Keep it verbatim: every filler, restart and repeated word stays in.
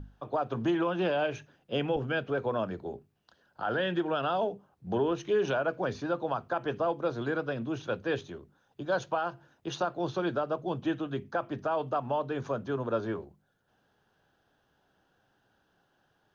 quatro bilhões de reais em movimento econômico. Além de Blumenau, Brusque já era conhecida como a capital brasileira da indústria têxtil e Gaspar está consolidada com o título de capital da moda infantil no Brasil.